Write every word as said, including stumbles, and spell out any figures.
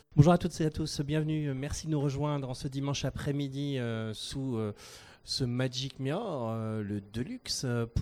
Bonjour à toutes et à tous, bienvenue, merci de nous rejoindre en ce dimanche après-midi euh, sous euh, ce Magic Mirror, euh, le Deluxe, euh,